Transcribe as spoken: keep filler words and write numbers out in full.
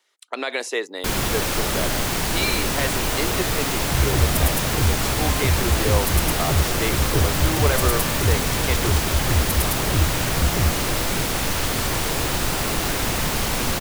I'm not going to say his name. He has an independent deal with that. The school can't do a deal. Uh, the state will do whatever thing. Can't do a deal.